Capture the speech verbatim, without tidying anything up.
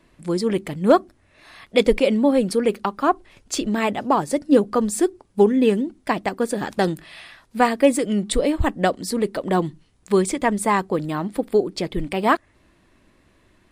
với du lịch cả nước. Để thực hiện mô hình du lịch o cóp, chị Mai đã bỏ rất nhiều công sức, vốn liếng, cải tạo cơ sở hạ tầng và gây dựng chuỗi hoạt động du lịch cộng đồng với sự tham gia của nhóm phục vụ chèo thuyền kayak.